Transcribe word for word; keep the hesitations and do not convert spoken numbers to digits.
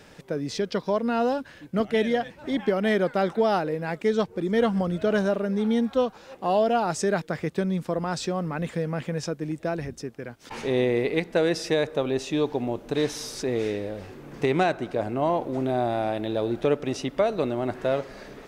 Esta dieciocho jornada no quería, y pionero tal cual, en aquellos primeros monitores de rendimiento, ahora hacer hasta gestión de información, manejo de imágenes satelitales, etcétera. Eh, esta vez se ha establecido como tres eh, temáticas, ¿no? Una en el auditorio principal, donde van a estar